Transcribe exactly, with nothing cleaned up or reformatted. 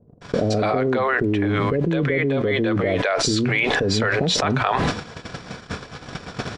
uh, go to w w w dot screen surgeons dot com.